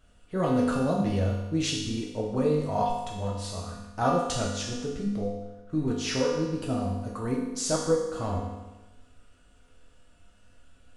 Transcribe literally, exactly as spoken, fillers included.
Here on the Columbia, we should be away off to one side, out of touch with the people who would shortly become a great separate colony.